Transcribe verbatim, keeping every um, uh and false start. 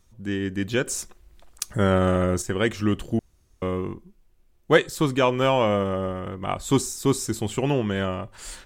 des, des Jets. Euh, c'est vrai que je le trouve... Euh... Ouais, Sauce Gardner, euh... bah, Sauce, Sauce c'est son surnom, mais... Euh...